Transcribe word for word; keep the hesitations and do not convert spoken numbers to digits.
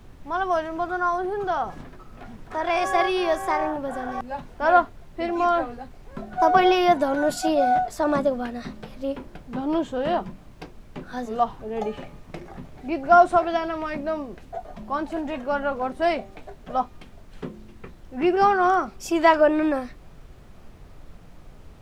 मलाई भजन बजाउन आउँछ नि त तर यसरी यो सारङ्गी बजाउने तर फेरि म तपाईले यो धनुष समातेको भएन फेरि धनुष हो यो हजुर ल रेडी गीत गाऊ सबैजना म एकदम कन्सन्ट्रेट गरेर गर्छु है ल गीत गाउ न सिधा गर्नु न